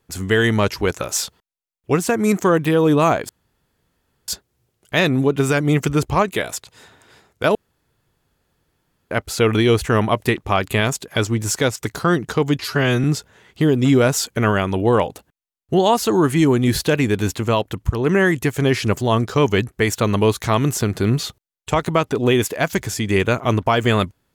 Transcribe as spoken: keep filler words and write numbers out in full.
It's very much with us. What does that mean for our daily lives? And what does that mean for this podcast? That episode of the Osterholm Update podcast as we discuss the current COVID trends here in the U S and around the world. We'll also review a new study that has developed a preliminary definition of long COVID based on the most common symptoms, talk about the latest efficacy data on the bivalent